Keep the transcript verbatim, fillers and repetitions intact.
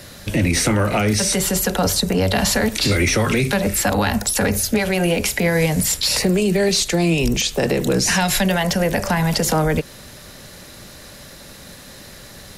Any summer ice. But this is supposed to be a desert. Very shortly. But it's so wet, so it's we're really experienced. To me, very strange that it was... How fundamentally the climate is already...